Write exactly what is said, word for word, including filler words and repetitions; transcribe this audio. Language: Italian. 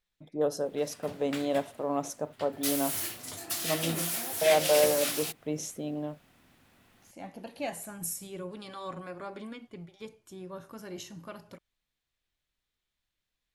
Io se riesco a venire a fare una scappatina, non mi dispiacerebbe Bruce Springsteen. Sì, anche perché è a San Siro, quindi enorme, probabilmente i biglietti qualcosa riesce ancora a trovare.